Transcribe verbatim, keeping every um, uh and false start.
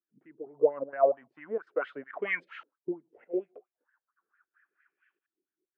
people who go on reality T V, especially the queens, who take